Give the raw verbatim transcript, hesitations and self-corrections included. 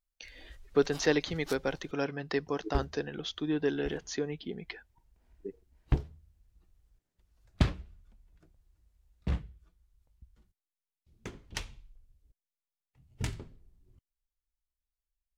Il potenziale chimico è particolarmente importante nello studio delle reazioni chimiche.